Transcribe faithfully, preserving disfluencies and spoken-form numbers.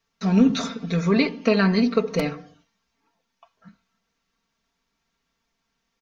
En outre de voler tel un hélicoptère.